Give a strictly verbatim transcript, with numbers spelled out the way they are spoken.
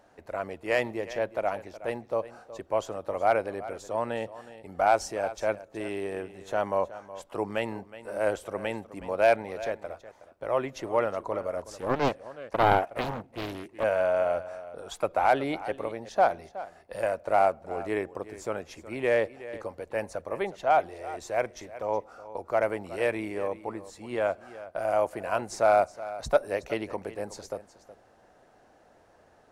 E tramite Handy eccetera, anche spento, si possono trovare delle persone in base a certi diciamo, strumenti, eh, strumenti moderni eccetera. Però lì ci vuole una collaborazione tra enti eh, statali e provinciali, eh, tra vuol dire protezione civile di competenza provinciale, esercito o carabinieri o polizia eh, o finanza sta- eh, che è di competenza statale.